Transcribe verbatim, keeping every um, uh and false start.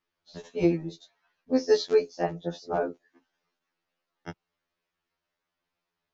suffused with the sweet scent of smoke.